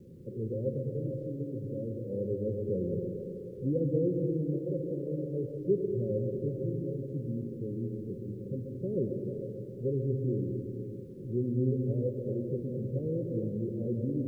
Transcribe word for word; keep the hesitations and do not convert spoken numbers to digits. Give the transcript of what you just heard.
Okay, all the all the rest of it. We are going to be modifying our sit peg if we want to be fully fifty compliant. What does this mean? When you are fully fifty compliant, when you are doing